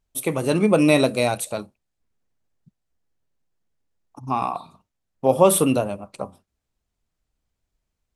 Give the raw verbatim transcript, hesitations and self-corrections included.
उसके भजन भी बनने लग गए आजकल। हाँ, बहुत सुंदर है मतलब।